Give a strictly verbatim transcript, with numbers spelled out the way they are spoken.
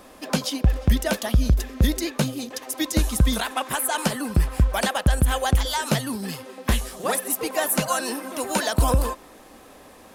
Cheap, beat after heat, hitty heat, spitty speed. Rapper pasa malume, wana batanza watala malume. West speakers on, to Wula Kong.